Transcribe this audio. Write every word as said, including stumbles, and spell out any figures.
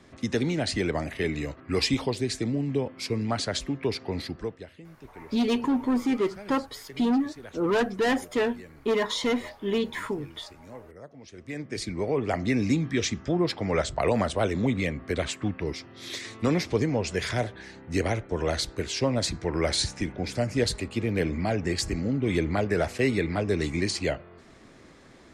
Y termina así el Evangelio. Los hijos de este mundo son más astutos con su propia gente que los... Il est composé de Top Spin, Roadbuster et leur chef Leadfoot. Señor, ¿verdad? Como serpientes y luego también limpios y puros como las palomas. Vale, muy bien, pero astutos. No nos podemos dejar llevar por las personas y por las circunstancias que quieren el mal de este mundo y el mal de la fe y el mal de la Iglesia.